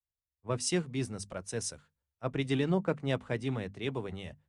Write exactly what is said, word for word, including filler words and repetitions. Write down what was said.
во всех бизнес-процессах определено как необходимое требование